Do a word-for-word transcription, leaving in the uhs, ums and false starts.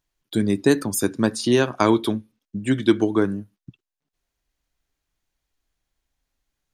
Tenait tête en cette matière à Othon, duc de Bourgogne.